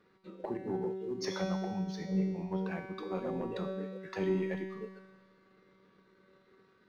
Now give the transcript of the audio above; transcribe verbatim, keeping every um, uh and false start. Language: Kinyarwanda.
Kuri ubu Nsekanakunze ni umumotari utwara moto itari ariko